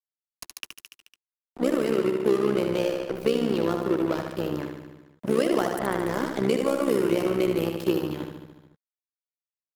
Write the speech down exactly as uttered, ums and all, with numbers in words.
nĩ rũĩ rũrĩkũ rũnene thĩinĩ wa bũrũri wa Kenya? Rũĩ rwa Tana nĩruo rũĩ rũrĩa rũnene Kenya.